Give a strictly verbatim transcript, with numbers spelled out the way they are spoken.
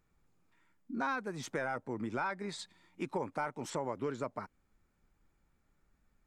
Nada de esperar por milagres e contar com salvadores à parte.